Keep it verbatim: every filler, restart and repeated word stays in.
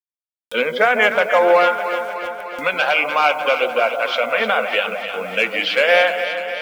الإنسان يتكون من هالمادة بالذات، هسه ما ينافي أن تكون نجسة